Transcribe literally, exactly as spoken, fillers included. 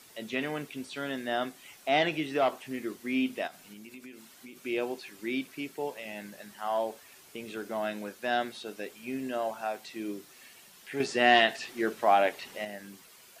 and genuine concern in them, and it gives you the opportunity to read them. And you need to be, be able to read people and, and how things are going with them so that you know how to present your product and